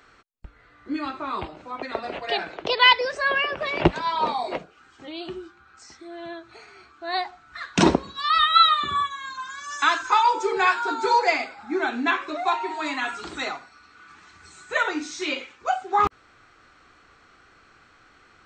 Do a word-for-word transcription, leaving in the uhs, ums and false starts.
Give me my phone. Before I be on left can, can I do something real quick? No. Three, two, one. I told you not to do that. You done knocked the fucking wind out yourself. Silly shit. What's wrong?